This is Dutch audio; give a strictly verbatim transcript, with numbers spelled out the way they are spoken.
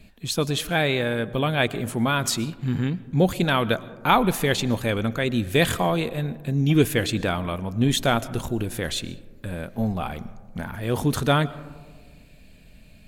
Dus dat is vrij uh, belangrijke informatie. Mm-hmm. Mocht je nou de oude versie nog hebben, dan kan je die weggooien en een nieuwe versie downloaden. Want nu staat de goede versie uh, online. Nou, heel goed gedaan.